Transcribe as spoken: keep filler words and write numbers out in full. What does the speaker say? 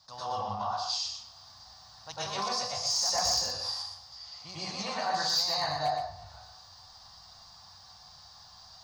a little much. Like, like it was excessive. You, you didn't understand that